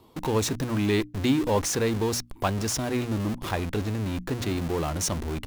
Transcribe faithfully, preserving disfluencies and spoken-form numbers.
കോശത്തിനുള്ളിലെ deoxyribose പഞ്ചസാരയിൽ നിന്നും ഹൈഡ്രജനെ നീക്കം ചെയ്യുമ്പോളാണ് സംഭവിക്കുന്നത്.